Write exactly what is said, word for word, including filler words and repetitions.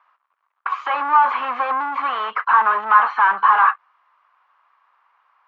Theimlodd hi ddim yn ddig pan oedd Martha'n para.